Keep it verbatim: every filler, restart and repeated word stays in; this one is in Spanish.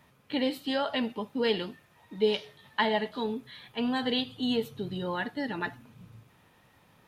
Creció en Pozuelo de Alarcón, en Madrid y estudió arte dramático.